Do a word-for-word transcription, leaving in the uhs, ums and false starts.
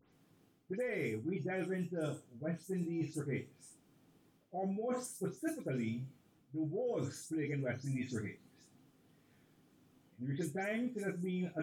Today, we delve into West Indies cricket, or more specifically, the wars played in West Indies cricket. In recent times, it has been a